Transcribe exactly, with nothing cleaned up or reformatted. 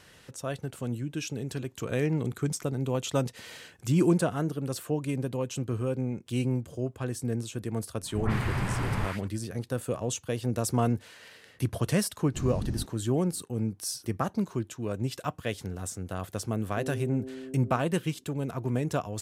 Bezeichnet von jüdischen Intellektuellen und Künstlern in Deutschland, die unter anderem das Vorgehen der deutschen Behörden gegen pro-palästinensische Demonstrationen kritisiert haben und die sich eigentlich dafür aussprechen, dass man die Protestkultur, auch die Diskussions- und Debattenkultur nicht abbrechen lassen darf, dass man weiterhin in beide Richtungen Argumente aus